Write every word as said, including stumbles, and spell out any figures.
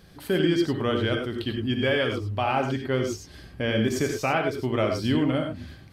Feliz que o projeto, que ideias básicas, é, necessárias para o Brasil, né,